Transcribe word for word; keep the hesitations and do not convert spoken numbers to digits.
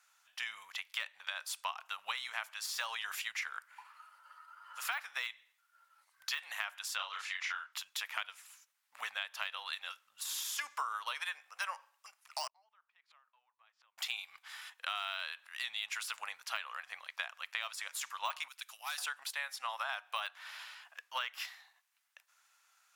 do to get into that spot, the way you have to sell your future. The fact that they didn't have to sell their future to, to kind of win that title in a super, like, they didn't, they don't, all their picks aren't owed by some team uh, in the interest of winning the title or anything like that. Like, they obviously got super lucky with the Kawhi circumstance and all that, but, like,